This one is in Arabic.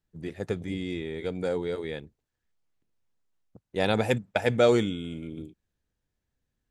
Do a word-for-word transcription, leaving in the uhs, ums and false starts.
دي الحتت دي جامده قوي قوي يعني. يعني انا بحب بحب قوي